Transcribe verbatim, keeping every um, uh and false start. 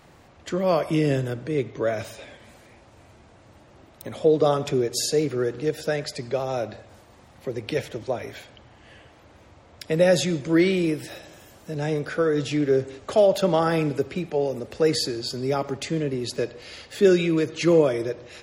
Draw in a big breath and hold on to it, savor it, give thanks to God for the gift of life. And as you breathe, then I encourage you to call to mind the people and the places and the opportunities that fill you with joy, that